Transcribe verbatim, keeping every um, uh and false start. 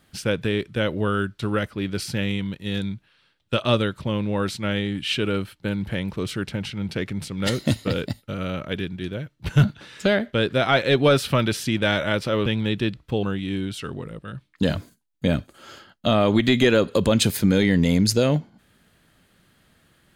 that they that were directly the same in the other Clone Wars, and I should have been paying closer attention and taking some notes, but uh, I didn't do that. Sorry, but that, I, it was fun to see that as I was thinking they did pull or use or whatever. Yeah, yeah. Uh, we did get a, a bunch of familiar names though.